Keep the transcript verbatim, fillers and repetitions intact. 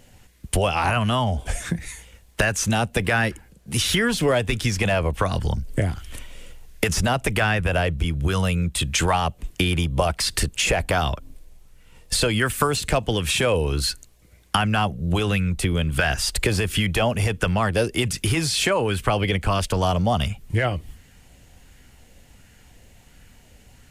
Boy, I don't know. That's not the guy. Here's where I think he's going to have a problem. Yeah. It's not the guy that I'd be willing to drop eighty bucks to check out. So your first couple of shows, I'm not willing to invest. Because if you don't hit the mark, it's, his show is probably going to cost a lot of money. Yeah.